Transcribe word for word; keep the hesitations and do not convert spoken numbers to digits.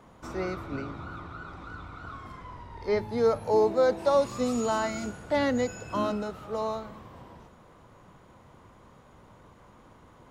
safely. If you're overdosing, lying panicked on the floor,